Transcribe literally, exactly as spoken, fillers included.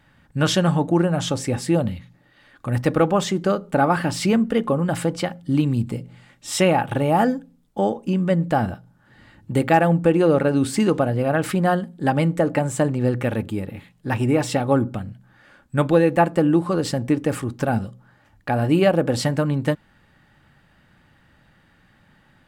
No se nos ocurren asociaciones. Con este propósito, trabaja siempre con una fecha límite, sea real o inventada. De cara a un periodo reducido para llegar al final, la mente alcanza el nivel que requieres. Las ideas se agolpan. No puedes darte el lujo de sentirte frustrado. Cada día representa un intento.